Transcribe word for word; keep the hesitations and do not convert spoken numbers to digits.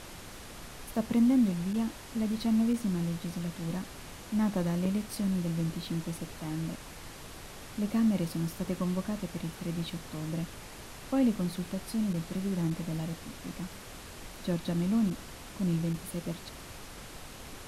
Sta prendendo il via la diciannovesima legislatura, nata dalle elezioni del venticinque settembre. Le Camere sono state convocate per il tredici ottobre, poi le consultazioni del Presidente della Repubblica, Giorgia Meloni con il ventisei per cento.